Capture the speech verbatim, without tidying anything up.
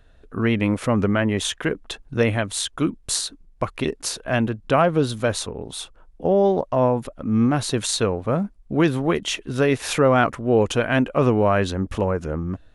Reading from the manuscript, they have scoops, buckets, and divers vessels, all of massive silver, with which they throw out water and otherwise employ them.